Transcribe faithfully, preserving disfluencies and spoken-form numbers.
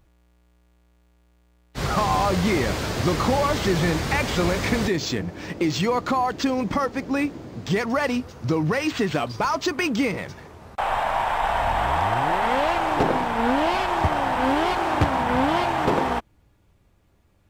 Oh yeah, the course is in excellent condition. Is your car tuned perfectly? Get ready, the race is about to begin.